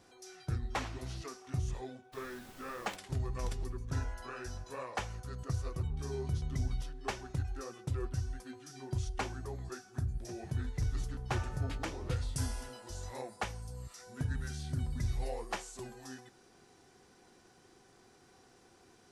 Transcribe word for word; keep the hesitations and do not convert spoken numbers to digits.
And we gon' shut this whole thing down. Going out with a big bang pow. Cause that's how the thugs do it. You know we get down to dirty, nigga. You know the story. Don't make me bore me. Let's get ready for war. Last year we was humble. Nigga, this year we heartless. So when